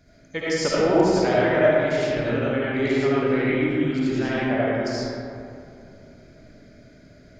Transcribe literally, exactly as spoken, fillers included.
It supports rapid application development based on the ready-to-use design patterns.